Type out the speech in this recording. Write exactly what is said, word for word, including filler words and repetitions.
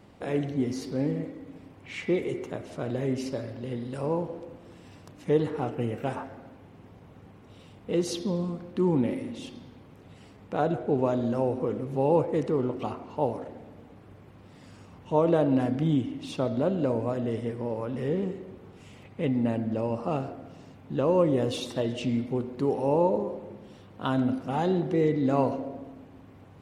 أي اسم شئت فليس لله في الحقيقة اسم دون اسم، بل هو الله الواحد القهار. قال النبي صلى الله عليه وآله إن الله لا يستجيب الدعاء عن قلب الله